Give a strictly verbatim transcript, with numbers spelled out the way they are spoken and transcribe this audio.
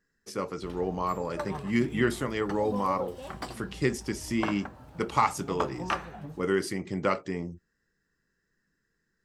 Yourself as a role model. I think you, you're certainly a role model for kids to see the possibilities, whether it's in conducting